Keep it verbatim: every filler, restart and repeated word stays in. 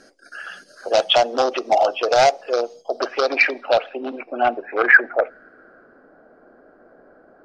و چند موج مهاجرت، خب بسیاریشون فارسی نمی‌کنن، بسیاریشون فارسی